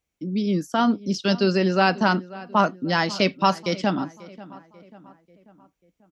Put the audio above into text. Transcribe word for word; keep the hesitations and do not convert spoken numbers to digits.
bir insan İsmet Özel'i zaten pa- yani şey pas geçemez.